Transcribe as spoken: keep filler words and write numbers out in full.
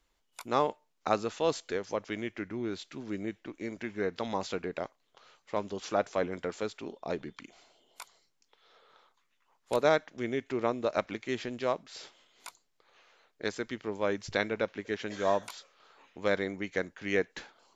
Now, as a first step, what we need to do is to we need to integrate the master data from those flat file interface to I B P. For that, we need to run the application jobs. S A P provides standard application jobs wherein we can create